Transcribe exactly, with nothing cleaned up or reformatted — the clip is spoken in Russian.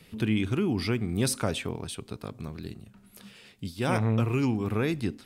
Внутри игры уже не скачивалось вот это обновление. Я угу. рыл Reddit